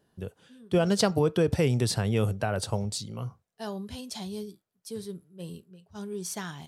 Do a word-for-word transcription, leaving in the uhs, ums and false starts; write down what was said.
的，嗯、对啊，那这样不会对配音的产业有很大的冲击吗？呃，我们配音产业就是每每况日下、欸，